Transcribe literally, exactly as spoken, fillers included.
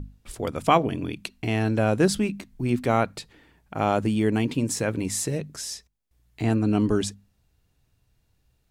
for the following week. And uh, this week we've got uh, the year nineteen seventy-six and the numbers